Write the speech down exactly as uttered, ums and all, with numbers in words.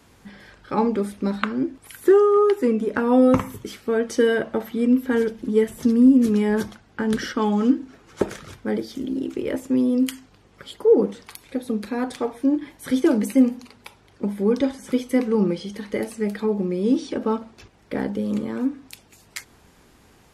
Raumduft machen. So sehen die aus. Ich wollte auf jeden Fall Jasmin mir anschauen, weil ich liebe Jasmin. Riecht gut. Ich glaube, so ein paar Tropfen. Es riecht aber ein bisschen, obwohl doch, das riecht sehr blumig. Ich dachte erst, es wäre Kaugummi, aber Gardenia.